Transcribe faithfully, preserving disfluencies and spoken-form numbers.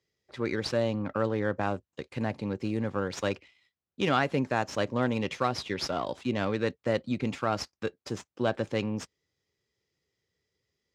To what you were saying earlier about the connecting with the universe, like, you know, I think that's like learning to trust yourself, you know, that that you can trust that to s let the things